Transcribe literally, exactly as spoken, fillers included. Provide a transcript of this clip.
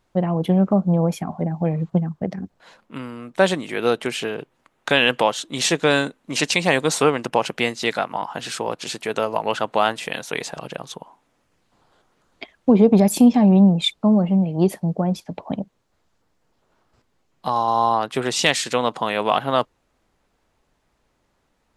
回答，我就是告诉你我想回答或者是不想回答。嗯，但是你觉得就是跟人保持，你是跟你是倾向于跟所有人都保持边界感吗？还是说只是觉得网络上不安全，所以才要这样做？我觉得比较倾向于你是跟我是哪一层关系的朋友。啊，就是现实中的朋友，网上的